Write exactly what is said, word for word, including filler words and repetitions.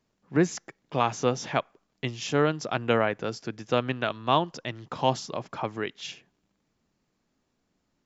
Risk classes help insurance underwriters to determine the amount and cost of coverage.